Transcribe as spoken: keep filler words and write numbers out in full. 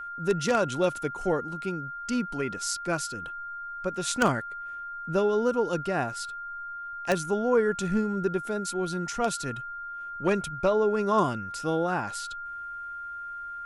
The judge left the court looking deeply disgusted, but the Snark, though a little aghast, as the lawyer to whom the defense was entrusted, went bellowing on to the last.